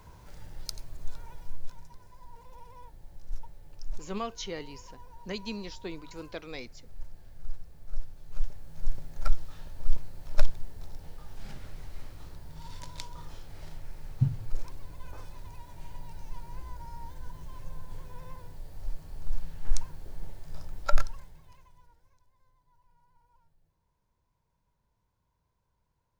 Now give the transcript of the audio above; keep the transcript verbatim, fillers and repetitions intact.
Замолчи, Алиса. Найди мне что-нибудь в интернете.